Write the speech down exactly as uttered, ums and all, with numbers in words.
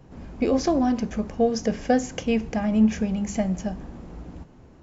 We also want to propose the first cave dining training centre